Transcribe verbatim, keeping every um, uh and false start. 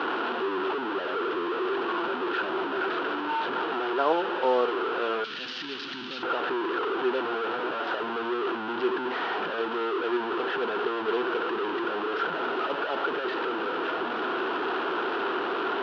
महिलाओं और S C S T पर काफ़ी पीड़न हुए हैं। पाँच साल में ये बीजेपी जो अभी विपक्ष में रहते हुए विरोध करती रही थी कांग्रेस का। अब आपका क्या स्टेप है?